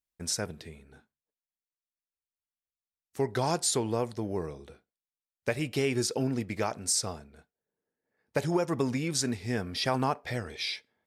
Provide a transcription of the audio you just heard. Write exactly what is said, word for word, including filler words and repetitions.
and seventeen. For God so loved the world, that he gave his only begotten Son, that whoever believes in him shall not perish,